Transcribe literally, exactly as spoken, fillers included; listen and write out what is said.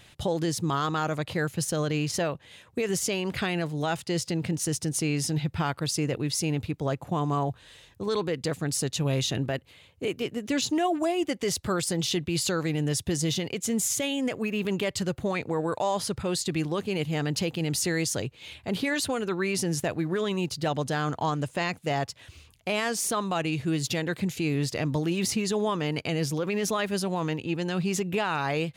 pulled his mom out of a care facility. So we have the same kind of leftist inconsistencies and hypocrisy that we've seen in people like Cuomo. A little bit different situation, but it, it, there's no way that this person should be serving in this position. It's insane that we'd even get to the point where we're all supposed to be looking at him and taking him seriously. And here's one of the reasons that we really need to double down on the fact that as somebody who is gender confused and believes he's a woman and is living his life as a woman, even though he's a guy,